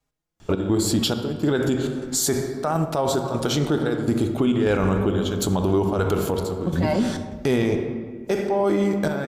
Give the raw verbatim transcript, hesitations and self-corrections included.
Di questi centoventi crediti, settanta o settantacinque crediti che quelli erano e quelli, cioè, insomma, dovevo fare per forza così. Okay. E, e poi eh,